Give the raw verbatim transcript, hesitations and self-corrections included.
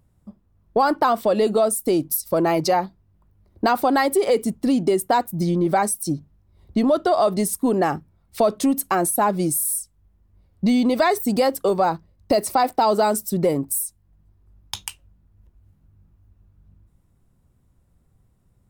One town for Lagos State for Naija. Na for nineteen eighty-three they start the university. The motto of the school na for truth and service. The university gets over thirty-five thousand students.